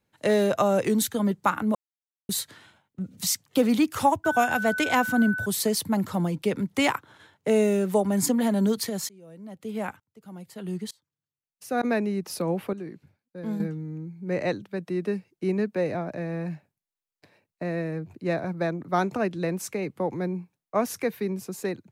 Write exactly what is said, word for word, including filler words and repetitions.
øh, og ønsket om et barn må opfyldes. Skal vi lige kort berøre, hvad det er for en proces, man kommer igennem der, øh, hvor man simpelthen er nødt til at se i øjnene, at det her, det kommer ikke til at lykkes? Så er man i et sorgforløb, øh, mm. med alt, hvad dette indebærer af, af ja, at vandre et landskab, hvor man også skal finde sig selv